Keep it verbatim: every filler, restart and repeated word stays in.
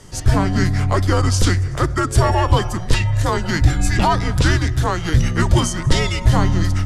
It's Kanye, I gotta say, at that time I like to meet Kanye. See, I invented Kanye, it wasn't any Kanye's.